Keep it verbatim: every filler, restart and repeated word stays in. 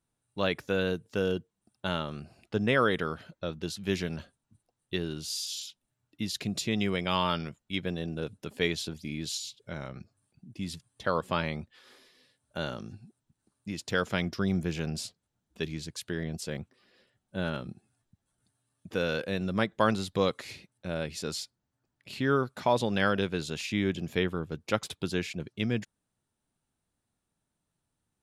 like the the um, the narrator of this vision is is continuing on even in the, the face of these um, these terrifying um, these terrifying dream visions that he's experiencing. Um, the in the Mike Barnes's book, uh, he says, here causal narrative is eschewed in favor of a juxtaposition of image